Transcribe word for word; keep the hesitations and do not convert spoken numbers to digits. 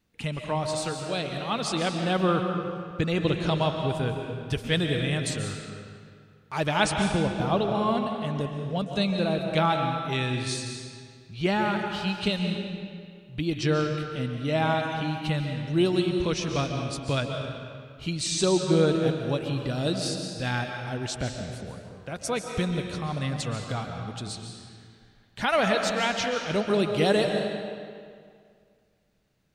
came across a certain way. And honestly, I've never been able to come up with a definitive answer. I've asked people about Alon, and the one thing that I've gotten is, yeah, he can be a jerk, and yeah, he can really push buttons, but he's so good at what he does that I respect him for it. That's like been the common answer I've gotten, which is kind of a head scratcher. I don't really get it.